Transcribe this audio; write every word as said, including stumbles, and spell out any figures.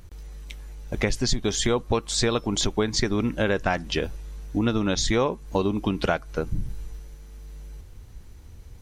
Aquesta situació pot ser la conseqüència d'un heretatge, una donació o d'un contracte.